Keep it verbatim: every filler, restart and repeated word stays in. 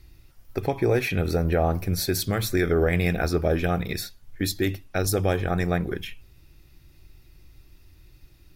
The population of Zanjan consists mostly of Iranian Azerbaijanis, who speak Azerbaijani language.